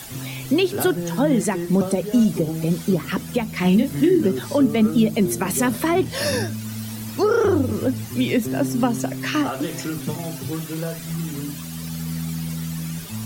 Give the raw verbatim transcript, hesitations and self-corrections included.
Nicht so toll, sagt Mutter Igel, denn ihr habt ja keine Flügel. Und wenn ihr ins Wasser fallt... Brrr, mir ist das Wasser kalt.